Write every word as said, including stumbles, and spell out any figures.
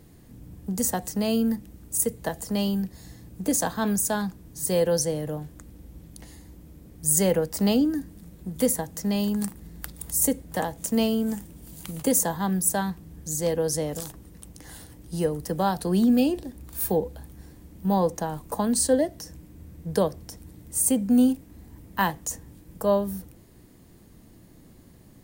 disa tnejn sitta tnejn disa ħamsa żero żero zero tnejn disa tnejn sitta tnejn disa ħamsa żero żero jew tibagħtu email fuq maltaconsulate dot sydney at gov